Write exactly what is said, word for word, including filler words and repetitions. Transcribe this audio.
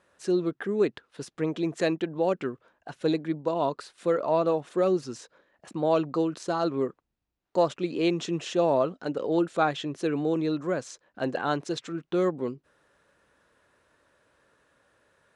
silver cruet for sprinkling scented water, a filigree box for otto of roses, a small gold salver, costly ancient shawl, and the old-fashioned ceremonial dress, and the ancestral turban.